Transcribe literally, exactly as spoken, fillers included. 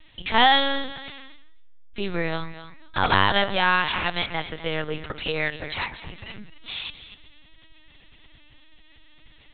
because, be real, a lot of y'all haven't necessarily prepared for tax season.